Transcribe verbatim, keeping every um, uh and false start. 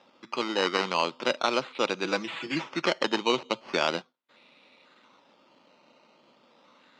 Si collega inoltre alla storia della missilistica e del volo spaziale.